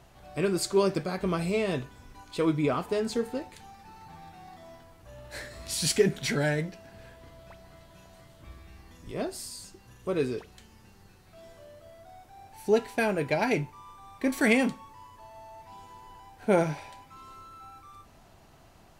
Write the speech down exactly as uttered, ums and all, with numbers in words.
I know the school like the back of my hand. Shall we be off then, Sir Flick? He's just getting dragged. Yes? What is it? Flick found a guide. Good for him.